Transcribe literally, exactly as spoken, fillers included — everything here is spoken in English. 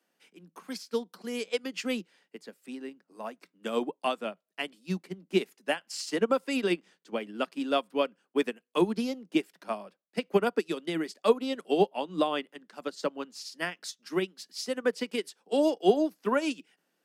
In crystal clear imagery, it's a feeling like no other. And you can gift that cinema feeling to a lucky loved one with an Odeon gift card. Pick one up at your nearest Odeon or online and cover someone's snacks, drinks, cinema tickets, or all three.